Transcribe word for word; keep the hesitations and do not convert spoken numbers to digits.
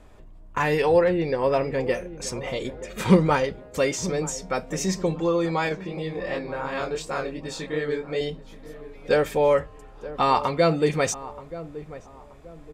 I already know that I'm gonna get some hate for my placements, but this is completely my opinion and I understand if you disagree with me. Therefore, uh, I'm gonna leave my